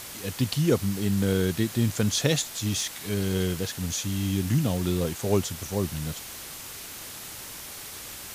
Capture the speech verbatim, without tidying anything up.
at det giver dem en, øh, det, det er en fantastisk, øh, hvad skal man sige, lynafleder i forhold til befolkningen.